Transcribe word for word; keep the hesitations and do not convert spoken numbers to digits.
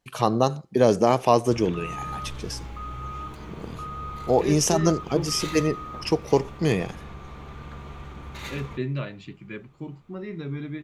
kandan biraz daha fazlaca oluyor yani açıkçası. O Evet, insanların evet. Çok acısı beni çok korkutmuyor yani. Evet, beni de aynı şekilde. Bu korkutma değil de böyle bir